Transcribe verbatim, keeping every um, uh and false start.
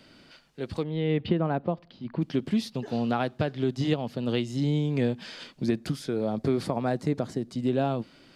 Le premier pied dans la porte qui coûte le plus, donc on n'arrête pas de le dire en fundraising, vous êtes tous un peu formatés par cette idée-là.